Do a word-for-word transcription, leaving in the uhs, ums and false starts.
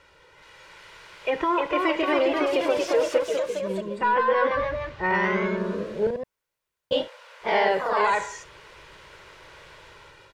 Então, efetivamente, o que aconteceu foi que eu estive limitada a falar